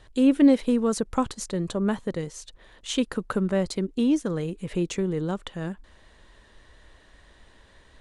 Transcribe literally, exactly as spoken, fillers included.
Even if he was a Protestant or Methodist, she could convert him easily if he truly loved her.